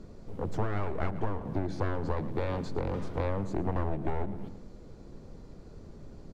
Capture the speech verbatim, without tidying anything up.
That's why I, I don't do songs like Dance, Dance, Dance, even though we did.